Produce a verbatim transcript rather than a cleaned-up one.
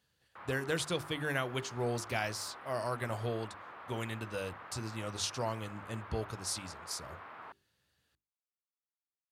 they're they're still figuring out which roles guys are, are going to hold going into the to the you know the strong and, and bulk of the season. So.